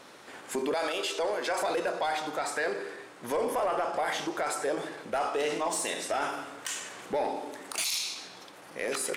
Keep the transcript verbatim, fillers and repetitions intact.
futuramente. Então já falei da parte do castelo, vamos falar da parte do castelo da P R novecentos, tá? Bom, essa